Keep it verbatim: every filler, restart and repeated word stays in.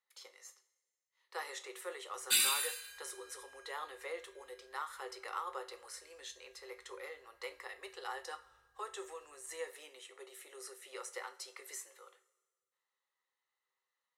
ist. Daher steht völlig außer Frage, dass unsere moderne Welt ohne die nachhaltige Arbeit der muslimischen Intellektuellen und Denker im Mittelalter heute wohl nur sehr wenig über die Philosophie aus der Antike wissen würde.